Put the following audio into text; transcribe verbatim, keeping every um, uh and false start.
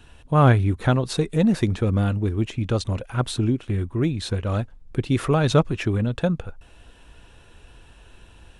"Why, you cannot say anything to a man with which he does not absolutely agree," said I, "but he flies up at you in a temper."